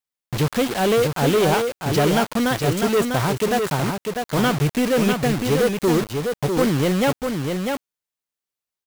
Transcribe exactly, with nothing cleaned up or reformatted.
जोखे आले आलेया जलना खना एचुले सहा केदा खान ओना भितिर रे मिटन जेदे तुर हपन नेलन्या पन नेलन्या